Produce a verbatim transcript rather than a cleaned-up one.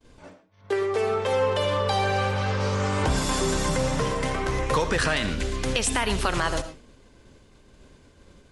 COPE Jaén. Estar informado.